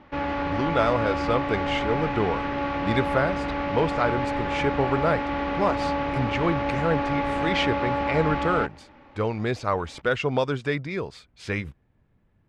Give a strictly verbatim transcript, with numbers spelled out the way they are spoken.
Blue Nile has something she'll adore. Need it fast? Most items can ship overnight. Plus, enjoy guaranteed free shipping and returns. Don't miss our special Mother's Day deals. Save